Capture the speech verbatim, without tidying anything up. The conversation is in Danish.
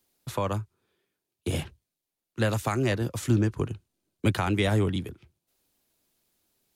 for dig, ja, lad dig fange af det og flyde med på det. Men Karen, vi er jo alligevel.